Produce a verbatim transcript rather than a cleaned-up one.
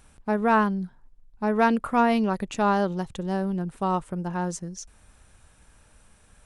I ran. I ran crying like a child left alone and far from the houses.